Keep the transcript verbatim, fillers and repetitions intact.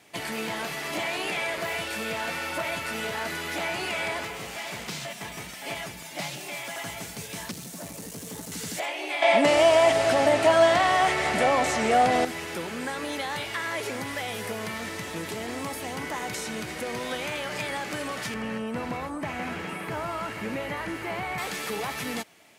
Wake me up, yeah, yeah, wake me up, wake me up, yeah, yeah.ねえ、これからどうしよう。どんな未来歩んでいこう。無限の選択肢、どれを選ぶも君の問題。そう、夢なんて怖くない。